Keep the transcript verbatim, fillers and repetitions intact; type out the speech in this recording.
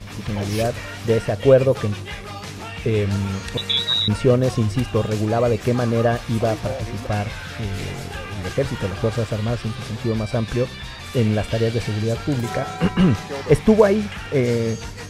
finalidad de ese acuerdo que eh, funciones, insisto, regulaba de qué manera iba a participar eh, el ejército, las Fuerzas Armadas en su sentido más amplio, en las tareas de seguridad pública. Estuvo ahí, eh,